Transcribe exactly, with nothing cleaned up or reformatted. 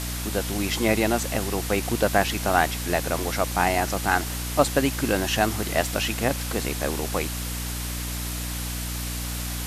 kutató is nyerjen az Európai Kutatási Tanács legrangosabb pályázatán, az pedig különösen, hogy ezt a sikert közép-európai